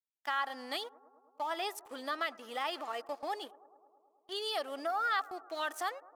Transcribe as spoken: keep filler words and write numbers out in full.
कारण नै कलेज खुल्नमा ढिलाइ भएको हो नि। यिनीहरू न आफू पढ्छन्